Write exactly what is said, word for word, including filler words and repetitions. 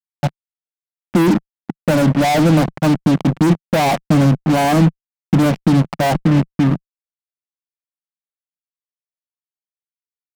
that a driver must come to a complete stop when a blind pedestrian is crossing the street.